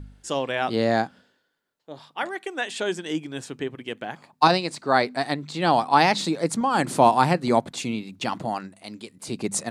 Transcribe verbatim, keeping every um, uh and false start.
sold out. Yeah. I reckon that shows an eagerness for people to get back. I think it's great. And do you know what? I actually, it's my own fault. I had the opportunity to jump on and get the tickets. And